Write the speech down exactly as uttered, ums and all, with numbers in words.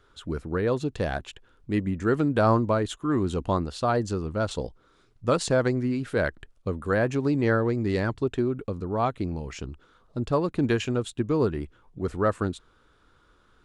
with rails attached may be driven down by screws upon the sides of the vessel, thus having the effect of gradually narrowing the amplitude of the rocking motion until a condition of stability with reference